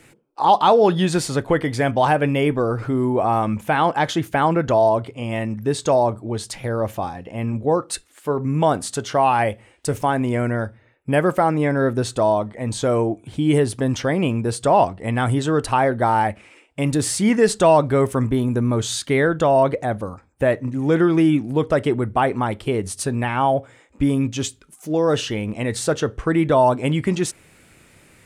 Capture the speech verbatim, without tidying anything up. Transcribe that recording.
I'll, I will use this as a quick example. I have a neighbor who um, found actually found a dog, and this dog was terrified and worked for months to try to find the owner. Never found the owner of this dog. And so he has been training this dog, and now he's a retired guy. And to see this dog go from being the most scared dog ever that literally looked like it would bite my kids to now being just flourishing. And it's such a pretty dog. And you can just